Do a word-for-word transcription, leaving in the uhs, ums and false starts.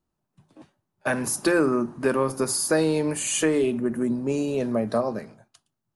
And still there was the same shade between me and my darling.